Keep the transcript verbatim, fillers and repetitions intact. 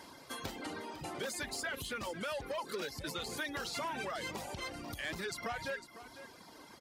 This exceptional male vocalist is a singer-songwriter, and his project